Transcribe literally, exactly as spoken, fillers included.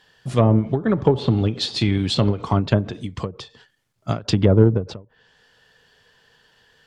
Um, we're going to post some links to some of the content that you put uh, together that's out